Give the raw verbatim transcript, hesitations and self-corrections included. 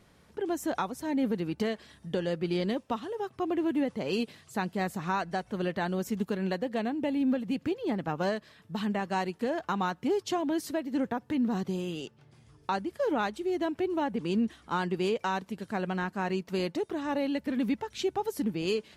ප්‍රමස අවසානයේ වන විට ඩොලර් බිලියන පහළොවක් පමණ වනු ඇතැයි සංඛ්‍යා සහ දත්තවලට අනුව සිදු කරන ලද ගණන් බැලීම්වලදී පෙනී යන බව භාණ්ඩාගාරික අමාත්‍ය චාමර්ස් වැඩිදුරටත් පෙන්වා දෙයි. අධික රාජ්‍ය වියදම් පෙන්වා දෙමින් ආණ්ඩුවේ ආර්ථික කළමනාකාරීත්වයට ප්‍රහාර එල්ල කරන විපක්ෂය පවසනුවේ